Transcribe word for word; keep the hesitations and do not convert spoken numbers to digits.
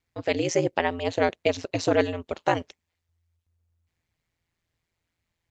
felices y para mí eso era, eso, eso era lo importante.